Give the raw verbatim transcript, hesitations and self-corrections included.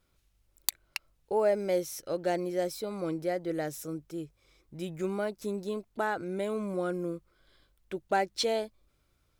O M S, Organisation Mondiale de la Santé, di juma kingi kpa memu mwanu tukpache